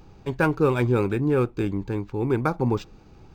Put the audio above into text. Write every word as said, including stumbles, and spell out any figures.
Anh tăng cường ảnh hưởng đến nhiều tỉnh, thành phố miền Bắc và một